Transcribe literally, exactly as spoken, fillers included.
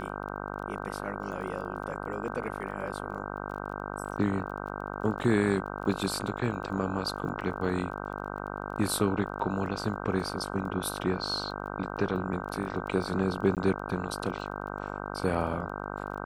y empezar con la vida adulta. Creo que te refieres a eso, ¿no? Sí, aunque pues yo siento que hay un tema más complejo ahí y es sobre cómo las empresas o industrias literalmente lo que hacen es venderte nostalgia. O sea,